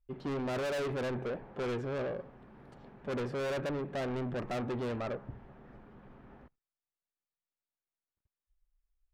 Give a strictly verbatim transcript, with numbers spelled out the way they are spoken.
Kimimaro era diferente, por eso, por eso era tan, tan importante Kimimaro.